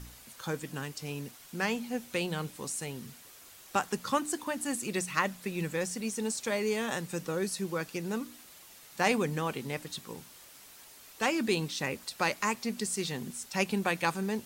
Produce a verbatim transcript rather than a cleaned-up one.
of COVID nineteen may have been unforeseen, but the consequences it has had for universities in Australia and for those who work in them, they were not inevitable. They are being shaped by active decisions taken by government